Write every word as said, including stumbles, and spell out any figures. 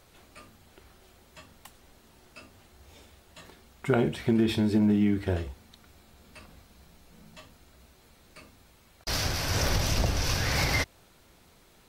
Drought conditions in the U K.